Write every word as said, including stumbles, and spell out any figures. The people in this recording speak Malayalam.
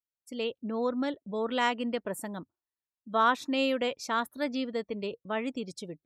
ിലെ നോർമൽ ബോർലാഗിന്റെ പ്രസംഗം വാർഷ്ണേയുടെ ശാസ്ത്രജീവിതത്തിന്റെ വഴി തിരിച്ചുവിട്ടു.